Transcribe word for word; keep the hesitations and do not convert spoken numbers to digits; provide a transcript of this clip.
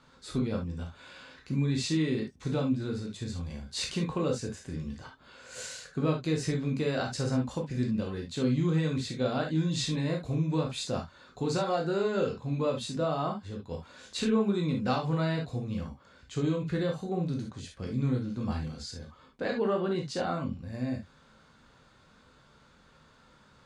소개합니다. 김문희 씨 부담 드려서 죄송해요. 치킨 콜라 세트 드립니다. 그 밖에 세 분께 아차산 커피 드린다고 그랬죠. 유혜영 씨가 윤신의 공부합시다. 고삼 아들 공부합시다 하셨고, 칠 번 구리님 나훈아의 공이요. 조용필의 허공도 듣고 싶어요. 이 노래들도 많이 왔어요. 백오라버니 짱. 네.